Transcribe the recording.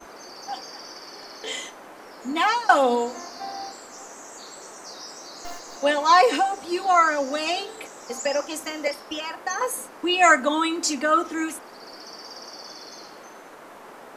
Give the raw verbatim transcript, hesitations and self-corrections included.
No. Well, I hope you are awake. Espero que estén despiertas. We are going to go through